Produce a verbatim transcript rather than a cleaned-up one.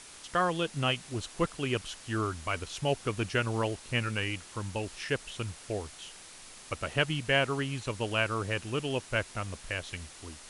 Starlit night was quickly obscured by the smoke of the general cannonade from both ships and forts, but the heavy batteries of the latter had little effect on the passing fleet.